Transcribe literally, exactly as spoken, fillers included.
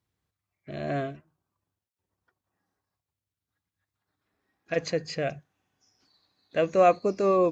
हाँ, अच्छा अच्छा। तब तो आपको तो